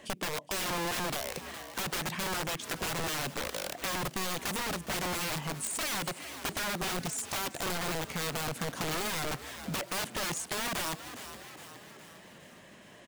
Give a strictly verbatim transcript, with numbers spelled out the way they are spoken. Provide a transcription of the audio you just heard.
people on one day uh, by the time I reached the Guatemala border. And the government of Guatemala had said that they were going to stop anyone in the caravan from coming in, but after a standoff